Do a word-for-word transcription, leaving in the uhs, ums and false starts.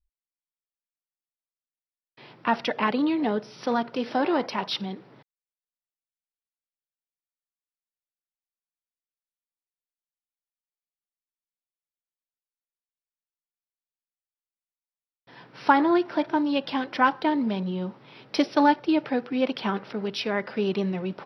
After adding your notes, select a photo attachment. Finally, click on the Account drop-down menu to select the appropriate account for which you are creating the report.